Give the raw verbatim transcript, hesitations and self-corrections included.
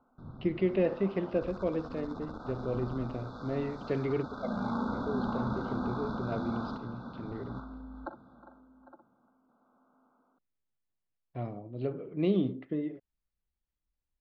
Cricket ऐसे खेलता था कॉलेज टाइम पे, जब कॉलेज में था मैं। चंडीगढ़ में पढ़ा था तो उस टाइम पे खेलते थे पंजाब यूनिवर्सिटी में चंडीगढ़ में। हाँ मतलब नहीं,